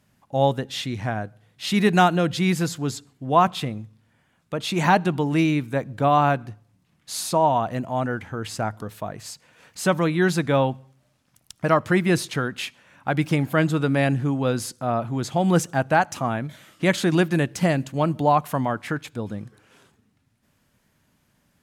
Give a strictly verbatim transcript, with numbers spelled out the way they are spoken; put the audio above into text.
all that she had. She did not know Jesus was watching, but she had to believe that God saw and honored her sacrifice. Several years ago, at our previous church, I became friends with a man who was uh, who was homeless at that time. He actually lived in a tent one block from our church building.